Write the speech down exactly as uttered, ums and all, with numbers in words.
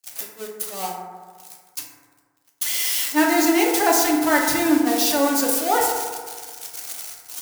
the good God. Now there's an interesting cartoon that shows a fourth